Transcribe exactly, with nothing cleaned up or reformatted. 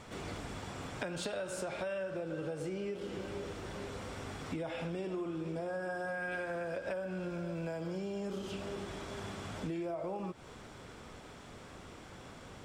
أنشأ السحاب الغزير يحمل الماء النمير ليعم